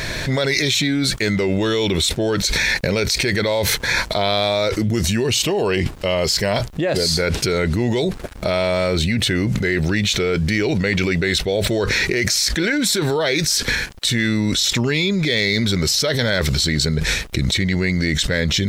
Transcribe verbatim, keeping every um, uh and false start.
money issues in the world of sports. And let's kick it off uh, with your story, uh, Scott. Yes. That, that uh, Google, uh, YouTube, they've reached a deal with Major League Baseball for exclusive rights to stream games in the second half of the season, continuing the expansion